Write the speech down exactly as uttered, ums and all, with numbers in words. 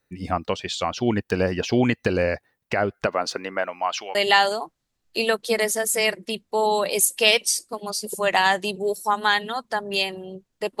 ihan tosissaan suunnittelee ja suunnittelee käyttävänsä nimenomaan suomea. Y lo quieres hacer tipo sketch, como si fuera dibujo a mano, también te